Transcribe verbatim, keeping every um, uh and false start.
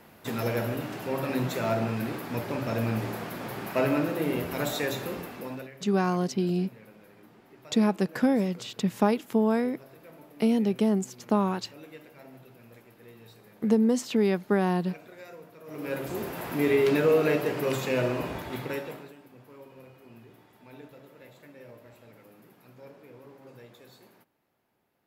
నలుగురిని కోట నుంచి ఆరు మందిని మొత్తం పది మంది పది మందిని అరెస్ట్ చేస్తూ duality, to have the courage to fight for and against thought. The mystery of bread.